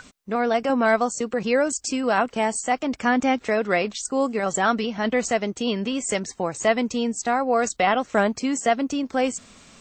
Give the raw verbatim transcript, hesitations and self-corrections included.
nor LEGO Marvel Superheroes two Outcast Second Contact Road Rage Schoolgirl Zombie Hunter seventeen The Sims four seventeen Star Wars Battlefront two seventeen Place